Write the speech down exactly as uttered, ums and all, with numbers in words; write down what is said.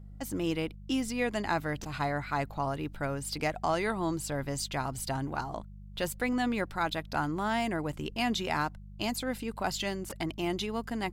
has made it easier than ever to hire high-quality pros to get all your home service jobs done well. Just bring them your project online or with the Angie app, answer a few questions, and Angie will connect